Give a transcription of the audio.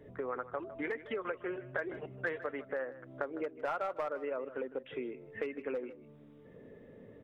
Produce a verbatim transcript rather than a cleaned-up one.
வணக்கம். இலக்கிய உலகில் தனி முத்திரை பதித்த கவிஞர் தாரா பாரதி அவர்களை பற்றி செய்திகளை